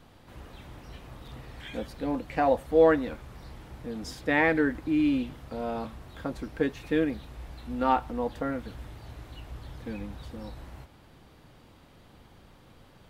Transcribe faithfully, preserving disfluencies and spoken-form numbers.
That's going to California in standard E uh, concert pitch tuning, not an alternative tuning. So.